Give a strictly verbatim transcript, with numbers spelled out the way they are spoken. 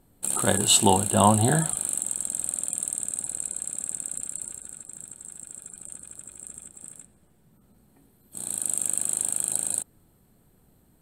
Try to slow it down here.